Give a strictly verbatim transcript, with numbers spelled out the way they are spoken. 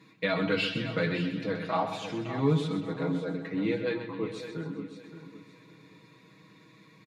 Er unterschrieb bei den Vitagraph Studios und begann seine Karriere in Kurzfilmen.